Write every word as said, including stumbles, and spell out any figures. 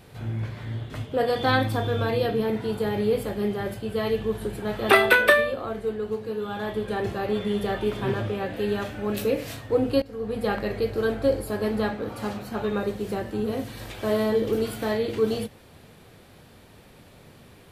लगातार छापेमारी अभियान की जा रही है, सघन जांच की जा रही है गुप्त सूचना के आधार पर भी, और जो लोगों के द्वारा जो जानकारी दी जाती है थाना पे आके या फोन पे, उनके थ्रू भी जाकर के तुरंत सघन छापेमारी की जाती है। कल उन्नीस तारीख उन्नीस